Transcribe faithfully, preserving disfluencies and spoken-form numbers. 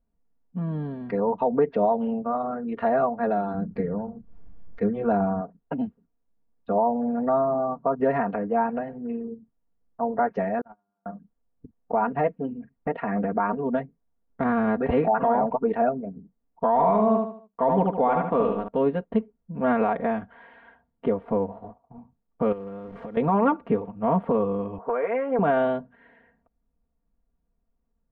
Ừm, Kiểu không biết chỗ ông có như thế không, hay là kiểu kiểu như là chỗ ông nó có giới hạn thời gian đấy, như ông ra trễ là quán hết hết hàng để bán luôn đấy. à Biết thế quán nào có. ông có bị thế không nhỉ? có có một quán phở mà tôi rất thích mà lại à, kiểu phở phở phở đấy ngon lắm, kiểu nó phở Huế nhưng mà